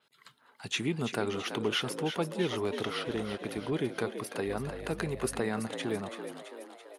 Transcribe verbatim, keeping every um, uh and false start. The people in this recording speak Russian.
Очевидно также, что большинство поддерживает расширение категорий как постоянных, так и непостоянных членов.